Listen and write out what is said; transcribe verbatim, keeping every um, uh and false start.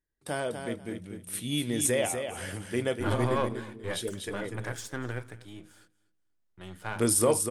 انت ب... ب... ب... في نزاع بينك وبين اه ال- يعني مش مش ما ما الشمال. تعرفش تنام من غير تكييف، ما ينفعش. بالظبط.